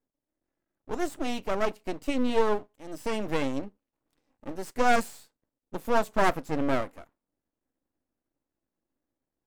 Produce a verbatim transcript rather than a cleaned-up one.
Well, this week I'd like to continue in the same vein and discuss the false prophets in America.